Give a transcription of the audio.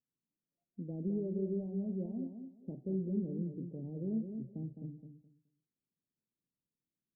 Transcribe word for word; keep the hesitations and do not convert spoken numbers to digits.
Dario bere anaia txapeldun olinpikoa ere izan zen.